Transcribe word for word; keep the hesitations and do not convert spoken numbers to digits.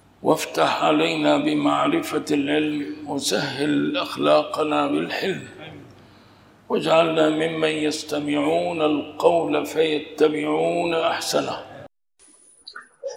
وافتح علينا بمعرفة العلم وسهل أخلاقنا بالحلم واجعلنا ممن يستمعون القول فيتبعون أحسنه.